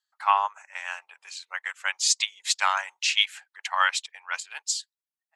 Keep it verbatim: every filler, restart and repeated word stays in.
com, and this is my good friend Steve Stein, chief guitarist in residence.